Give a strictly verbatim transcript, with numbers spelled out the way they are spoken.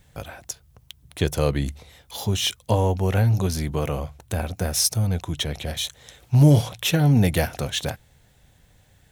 دارد. کتابی خوش آب و رنگ و زیبا را در دستان کوچکش محکم نگه داشتن.